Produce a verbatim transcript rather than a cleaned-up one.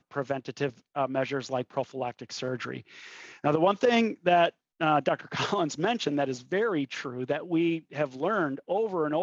preventative uh, measures like prophylactic surgery. Now, the one thing that uh, Doctor Collins mentioned that is very true that we have learned over and over